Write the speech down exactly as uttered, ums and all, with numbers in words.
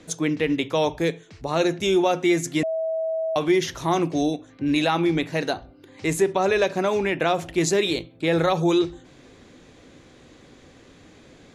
Quinton de Kock Bharatiya Yuva तेज गेंदबाज आवेश खान को नीलामी में खरीदा। इससे पहले लखनऊ ने ड्राफ्ट के जरिए के एल राहुल